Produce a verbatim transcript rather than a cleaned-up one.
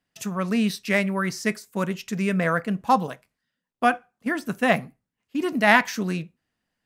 to release January sixth footage to the American public. But here's the thing. He didn't actually